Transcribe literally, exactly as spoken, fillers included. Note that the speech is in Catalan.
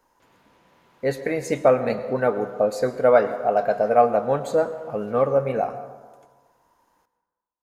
És principalment conegut pel seu treball a la catedral de Monza, al nord de Milà.